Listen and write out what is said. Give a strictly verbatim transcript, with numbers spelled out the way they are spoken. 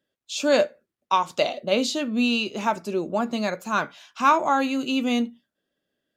trip off that. They should be have to do one thing at a time. How are you even